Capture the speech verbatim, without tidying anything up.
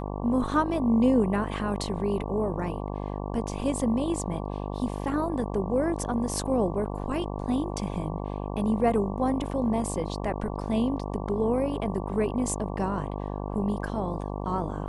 Muhammad knew not how to read or write, but to his amazement, he found that the words on the scroll were quite plain to him, and he read a wonderful message that proclaimed the glory and the greatness of God, whom he called Allah.